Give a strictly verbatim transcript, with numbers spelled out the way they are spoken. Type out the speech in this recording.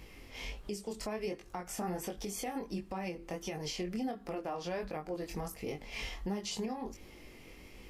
Искусствовед Оксана Саркисян и поэт Татьяна Щербина продолжают работать в Москве. Начнем